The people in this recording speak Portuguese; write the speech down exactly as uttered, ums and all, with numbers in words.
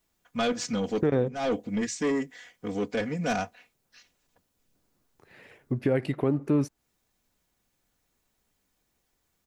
Mas eu disse, não, eu vou É. terminar, eu comecei, eu vou terminar. O pior é que quando tu